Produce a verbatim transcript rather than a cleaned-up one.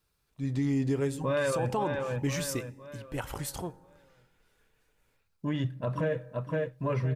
Des, des, des raisons ouais, qui ouais, s'entendent, ouais, ouais, mais juste ouais, c'est ouais, hyper ouais. frustrant. Oui, après, après, moi je me